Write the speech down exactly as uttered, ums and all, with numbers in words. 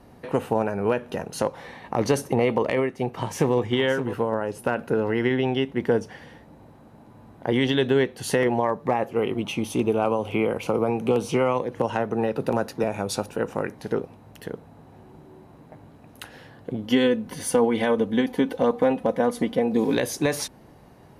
microphone and webcam. So I'll just enable everything possible here before I start uh, reviewing it, because I usually do it to save more battery, which you see the level here. So when it goes zero, it will hibernate automatically. I have software for it to do too. Good. So we have the Bluetooth opened. What else we can do? Let's let's